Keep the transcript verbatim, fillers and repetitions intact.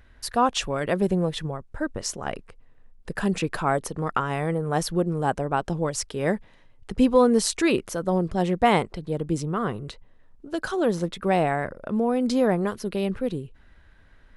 Scotchward, everything looked more purpose-like. The country carts had more iron and less wooden leather about the horse gear. The people in the streets, although in pleasure bent, had yet a busy mind. The colours looked grayer, more endearing, not so gay and pretty.